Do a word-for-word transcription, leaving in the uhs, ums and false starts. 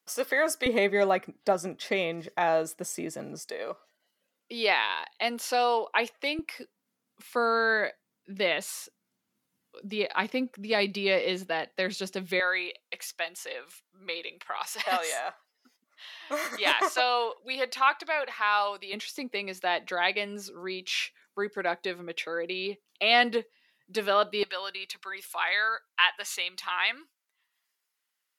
Saphira's behavior, like, doesn't change as the seasons do. Yeah, and so I think for this, the I think the idea is that there's just a very expensive mating process. Hell yeah. Yeah, so we had talked about how the interesting thing is that dragons reach reproductive maturity and develop the ability to breathe fire at the same time.